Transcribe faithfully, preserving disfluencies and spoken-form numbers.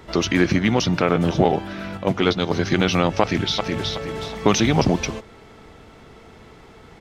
y decidimos entrar en el juego, aunque las negociaciones no eran fáciles, fáciles, fáciles. Conseguimos mucho.